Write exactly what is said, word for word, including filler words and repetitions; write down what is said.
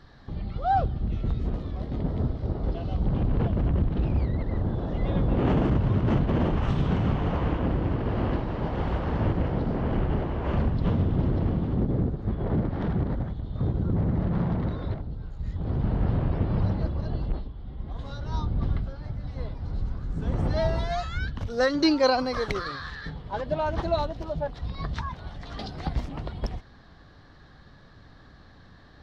Landing कराने के लिए आगे चलो आगे चलो आगे चलो सर।